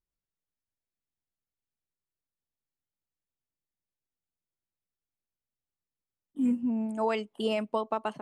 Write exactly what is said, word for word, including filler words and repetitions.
Ujú, o el tiempo para pasar